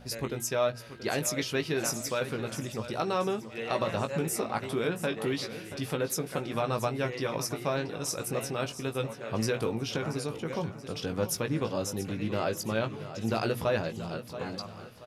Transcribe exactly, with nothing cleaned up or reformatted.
das Potenzial. Die einzige Schwäche ist im Zweifel natürlich noch die Annahme, aber da hat Münster aktuell halt durch die Verletzung von Ivana Wanjak, die ja ausgefallen ist als Nationalspielerin, haben sie halt da umgestellt und gesagt, ja komm, dann stellen wir zwei Liberas neben die Lina Alsmeyer, die sind da alle Freiheiten halt. Und